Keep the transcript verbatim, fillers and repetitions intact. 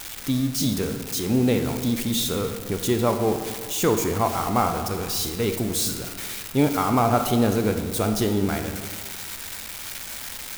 第一季的节目内容 E P 十二有介绍过秀雪号阿嬷的这个血泪故事啊。因为阿嬷她听了这个李专建议买了